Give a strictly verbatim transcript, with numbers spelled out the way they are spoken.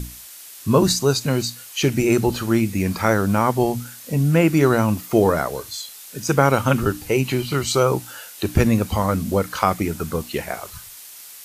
Most listeners should be able to read the entire novel in maybe around four hours. It's about one hundred pages or so, depending upon what copy of the book you have.